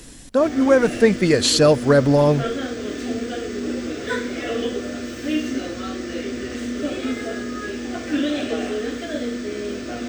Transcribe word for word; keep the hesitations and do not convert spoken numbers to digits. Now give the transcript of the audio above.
Don't you ever think to yourself, Reblong?